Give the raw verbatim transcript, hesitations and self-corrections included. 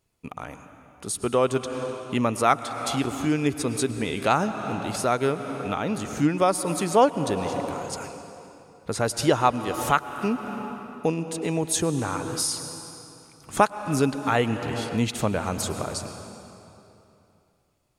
ein. Das bedeutet, jemand sagt, Tiere fühlen nichts und sind mir egal. Und ich sage, nein, sie fühlen was und sie sollten dir nicht egal sein. Das heißt, hier haben wir Fakten und Emotionales. Fakten sind eigentlich nicht von der Hand zu weisen.